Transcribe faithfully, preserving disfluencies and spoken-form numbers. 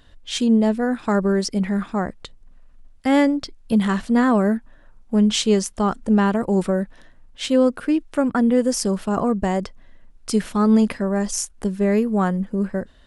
she never harbors in her heart. And in half an hour, when she has thought the matter over, she will creep from under the sofa or bed to fondly caress the very one who hurt.